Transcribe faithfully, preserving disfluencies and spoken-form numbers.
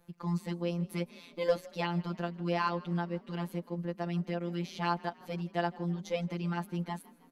Di conseguenze, nello schianto tra due auto una vettura si è completamente rovesciata, ferita la conducente rimasta incastata